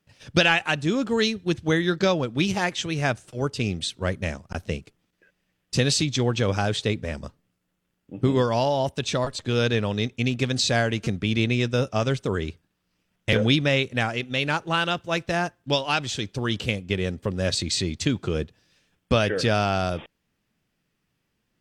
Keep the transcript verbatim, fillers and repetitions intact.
But I, I do agree with where you're going. We actually have four teams right now, I think. Tennessee, Georgia, Ohio State, Bama, mm-hmm. who are all off the charts good and on any given Saturday can beat any of the other three. And yeah. we may – now, it may not line up like that. Well, obviously, three can't get in from the S E C. Two could. But sure. uh,